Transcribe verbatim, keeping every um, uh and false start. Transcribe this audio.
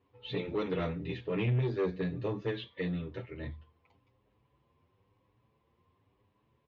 Se encuentran disponibles desde entonces en Internet.